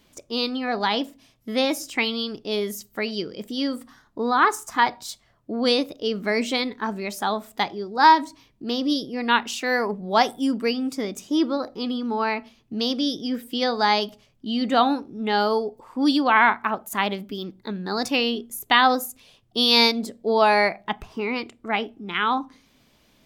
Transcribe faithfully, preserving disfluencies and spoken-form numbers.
in your life, this training is for you. If you've lost touch with a version of yourself that you loved, maybe you're not sure what you bring to the table anymore. Maybe you feel like you don't know who you are outside of being a military spouse and or a parent right now.